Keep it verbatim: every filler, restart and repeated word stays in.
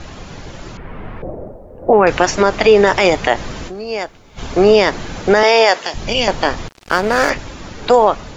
Ой, посмотри на это. Нет, нет, на это, это. Она? То,